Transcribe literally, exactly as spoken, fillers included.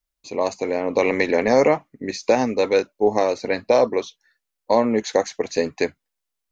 sel aastal jäänud alla miljoni euro, mis tähendab, et puhas rentaablus on üks kaks protsenti.